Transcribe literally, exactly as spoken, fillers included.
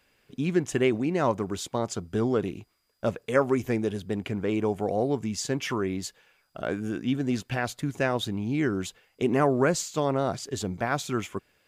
Even today, we now have the responsibility of everything that has been conveyed over all of these centuries, uh, even these past two thousand years. It now rests on us as ambassadors for